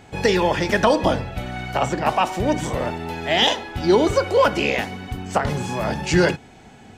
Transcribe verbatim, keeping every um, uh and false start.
对我黑个都笨，但是俺把胡子，哎，又是过的，长日绝。